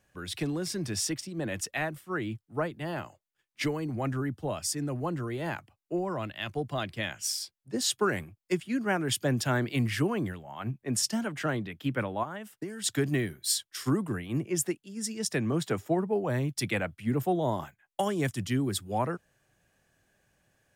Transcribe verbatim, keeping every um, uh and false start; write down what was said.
Can listen to sixty minutes ad-free right now. Join Wondery Plus in the Wondery app or on Apple Podcasts. This spring, if you'd rather spend time enjoying your lawn instead of trying to keep it alive, there's good news. TruGreen is the easiest and most affordable way to get a beautiful lawn. All you have to do is water,